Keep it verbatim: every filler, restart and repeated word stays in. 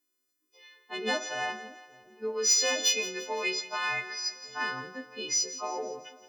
Another, who was searching the boy's bags, found a piece of gold.